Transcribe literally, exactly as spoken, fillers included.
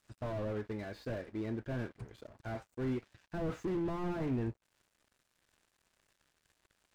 to follow everything I say. Be independent of yourself. Have free, have a free mind, and